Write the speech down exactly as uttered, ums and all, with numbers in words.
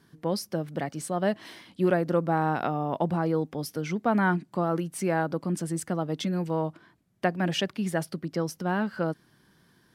post v Bratislave. Juraj Droba obhájil post župana. Koalícia dokonca získala väčšinu vo takmer všetkých zastupiteľstvách.